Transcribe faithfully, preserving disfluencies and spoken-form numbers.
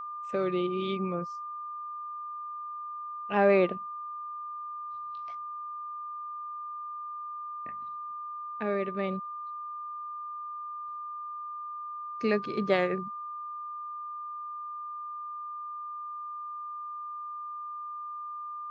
Sobrevivimos. A ver, a ver, ven. Creo que ya,